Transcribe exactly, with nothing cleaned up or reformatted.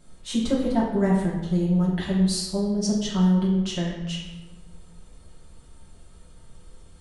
She took it up reverently and went home solemn as a child in church.